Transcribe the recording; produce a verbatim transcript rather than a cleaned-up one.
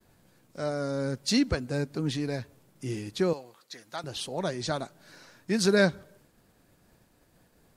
呃，基本的东西呢，也就简单的说了一下了。因此呢，